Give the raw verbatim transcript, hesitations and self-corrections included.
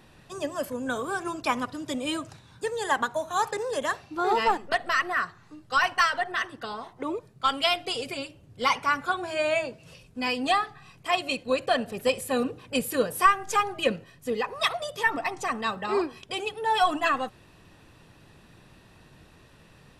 Những người phụ nữ luôn tràn ngập trong tình yêu, giống như là bà cô khó tính vậy đó. Vâng. Bất mãn à? Có anh ta bất mãn thì có. Đúng. Còn ghen tị thì lại càng không hề. Này nhá, thay vì cuối tuần phải dậy sớm để sửa sang trang điểm rồi lẳng nhẳng đi theo một anh chàng nào đó ừ. đến những nơi ồn ào và